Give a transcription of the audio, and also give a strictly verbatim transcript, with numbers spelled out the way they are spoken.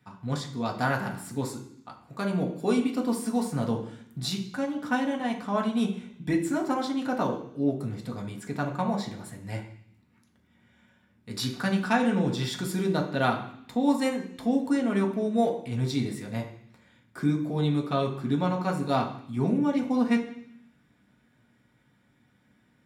あもしくはだらだら過ごす。あ他にも恋人と過ごすなど、実家に帰らない代わりに別の楽しみ方を多くの人が見つけたのかもしれませんね。実家に帰るのを自粛するんだったら、当然遠くへの旅行も エヌジー ですよね。空港に向かう車の数がよんわりほど減っ